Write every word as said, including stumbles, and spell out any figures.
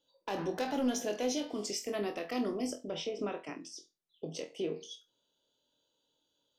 Advocar per una estratègia consistent en atacar només vaixells mercants. Objectius.